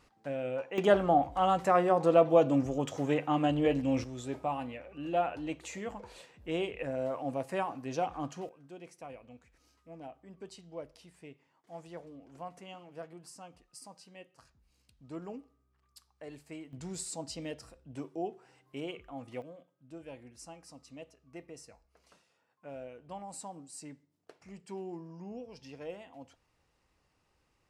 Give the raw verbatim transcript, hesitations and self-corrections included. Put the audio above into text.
Euh, également, à l'intérieur de la boîte, donc vous retrouvez un manuel dont je vous épargne la lecture et euh, on va faire déjà un tour de l'extérieur. Donc, on a une petite boîte qui fait environ vingt et un virgule cinq centimètres de long, elle fait douze centimètres de haut et environ deux virgule cinq centimètres d'épaisseur. Euh, dans l'ensemble, c'est plutôt lourd, je dirais. En tout